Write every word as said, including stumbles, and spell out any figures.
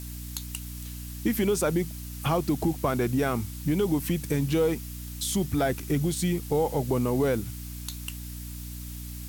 If you no sabi how to cook pounded yam, you no go fit enjoy soup like egusi or ogbono well.